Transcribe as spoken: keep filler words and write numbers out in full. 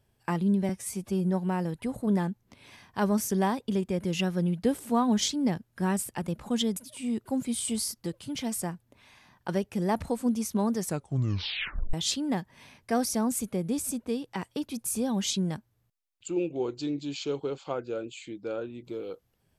à l'université normale du Hunan. Avant cela, il était déjà venu deux fois en Chine grâce à des projets du Confucius de Kinshasa. Avec l'approfondissement de sa connaissance de la Chine, Gao Xiang s'était décidé à étudier en Chine.